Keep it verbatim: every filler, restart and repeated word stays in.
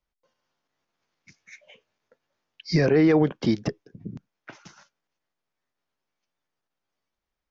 Yerra-yawen-t-id.